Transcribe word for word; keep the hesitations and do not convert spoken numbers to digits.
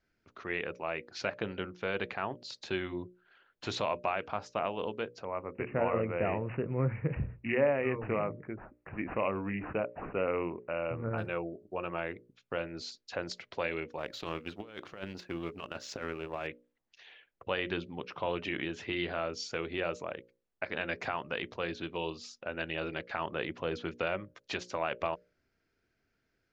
created like second and third accounts to to sort of bypass that a little bit, to have a bit Try more to, like, of a balance it more. yeah, yeah, oh, to have because because it sort of resets. So um, right. I know one of my friends tends to play with like some of his work friends who have not necessarily like played as much Call of Duty as he has. So he has like an account that he plays with us, and then he has an account that he plays with them, just to like balance